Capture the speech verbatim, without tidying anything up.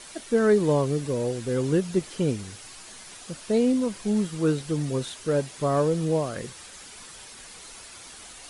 Not very long ago there lived a king, the fame of whose wisdom was spread far and wide.